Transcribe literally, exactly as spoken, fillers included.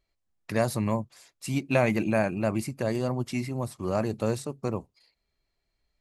creas o no. Sí, la, la, la bici te va a ayudar muchísimo a sudar y a todo eso, pero